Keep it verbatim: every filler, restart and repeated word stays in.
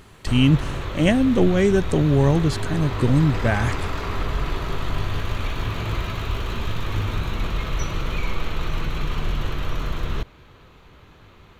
and the way that the world is kind of going back